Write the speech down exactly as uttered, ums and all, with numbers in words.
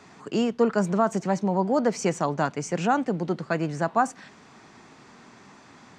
И только с двадцать восьмого года все солдаты и сержанты будут уходить в запас